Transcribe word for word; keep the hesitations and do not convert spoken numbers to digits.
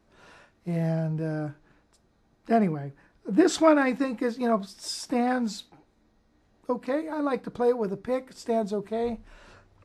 And uh, anyway, this one I think is, you know, stands okay. I like to play it with a pick. It stands okay.